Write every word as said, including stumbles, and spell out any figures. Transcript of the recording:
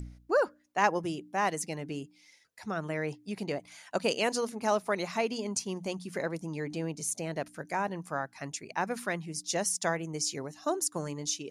Woo! That will be, that is going to be, come on, Larry, you can do it. Okay, Angela from California. Heidi and team, thank you for everything you're doing to stand up for God and for our country. I have a friend who's just starting this year with homeschooling, and she